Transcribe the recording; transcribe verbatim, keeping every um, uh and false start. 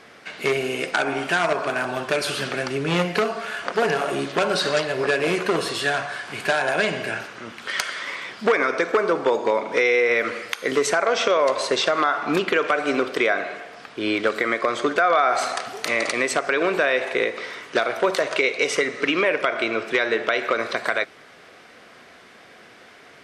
eh, habilitado para montar sus emprendimientos. Bueno, ¿y cuándo se va a inaugurar esto o si ya está a la venta? Bueno, te cuento un poco. Eh, el desarrollo se llama microparque industrial y lo que me consultabas eh, en esa pregunta es que la respuesta es que es el primer parque industrial del país con estas características.